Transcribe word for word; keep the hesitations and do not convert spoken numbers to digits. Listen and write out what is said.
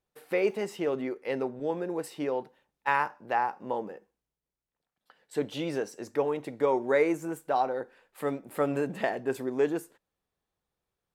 faith has healed you, and the woman was healed at that moment. So Jesus is going to go raise this daughter from, from the dead, this religious